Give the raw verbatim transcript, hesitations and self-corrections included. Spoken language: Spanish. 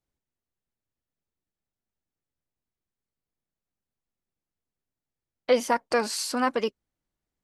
Exacto, es una película.